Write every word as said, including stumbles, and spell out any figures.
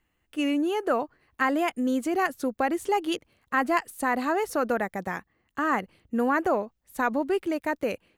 ᱠᱤᱨᱤᱧᱤᱭᱟᱹ ᱫᱚ ᱟᱞᱮᱭᱟᱜ ᱱᱤᱡᱮᱨᱟᱜ ᱥᱩᱯᱟᱨᱤᱥ ᱞᱟᱹᱜᱤᱫ ᱟᱡᱟᱜ ᱥᱟᱨᱦᱟᱣᱮ ᱥᱚᱫᱚᱨ ᱟᱠᱟᱫᱟ ᱟᱨ ᱱᱚᱶᱟ ᱫᱚ ᱥᱟᱵᱷᱟᱵᱤᱠ ᱞᱮᱠᱟᱛᱮ